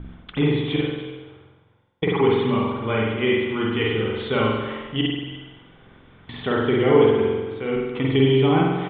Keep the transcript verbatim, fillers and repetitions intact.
is just thick with smoke. Like, it's ridiculous. So you start to go with it. So it continues on.